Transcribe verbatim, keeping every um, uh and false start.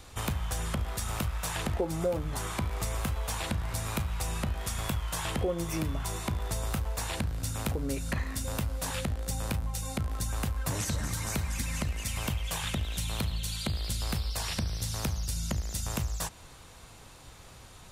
komona kondima komeka